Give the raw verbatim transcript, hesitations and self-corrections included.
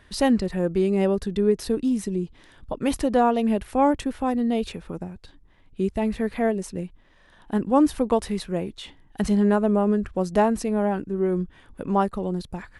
resented her being able to do it so easily, but Mister Darling had far too fine a nature for that. He thanked her carelessly, and once forgot his rage, and in another moment was dancing around the room with Michael on his back.